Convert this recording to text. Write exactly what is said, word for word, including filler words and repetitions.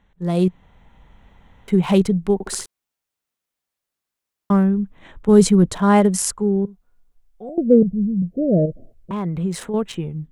ladies who hated books, home, boys who were tired of school, all these were his joy and his fortune.